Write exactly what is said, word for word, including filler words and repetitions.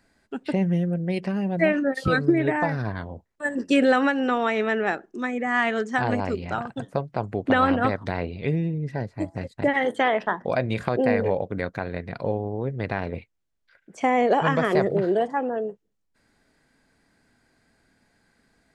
ใช่ไหมมันไม่ได้มันต้องใช่ไหมเค็มันไม่ได้มหรือเปล่ามันกินแล้วมันนอยมันแบบไม่ได้รสชาติไม่อะไรอ่ะถูกต้องส้มตำปูปลาร้าเนาะเนาะแบบใดเออใช่ใช่ใช่ใช่ใช่ใช่ค่ะโอ้อันนี้เข้าใจอืมหัวอกเดียวกันเลยเนี่ยโอ้ยไม่ได้เลยใช่แล้วมันอาหารอย่างอื่บะแซ่บเนาะนด้วยถ้ามัน